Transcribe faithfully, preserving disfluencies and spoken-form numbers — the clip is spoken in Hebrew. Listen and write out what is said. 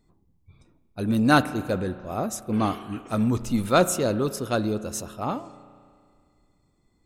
על מנת לקבל פרס, כלומר המוטיבציה לא צריכה להיות השכר,